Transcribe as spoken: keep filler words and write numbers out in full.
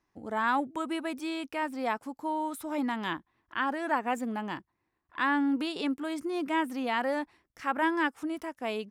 रावबो बेबायदि गाज्रि आखुखौ सहायनाङा आरो रागा जोंनाङा। आं बे एमप्ल'यिनि गाज्रि आरो खाब्रां आखुनि थाखाय